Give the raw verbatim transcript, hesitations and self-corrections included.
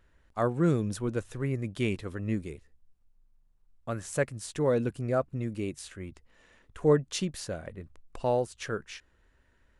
Our rooms were the three in the gate over Newgate. On the second story looking up Newgate Street, toward Cheapside and Paul's Church,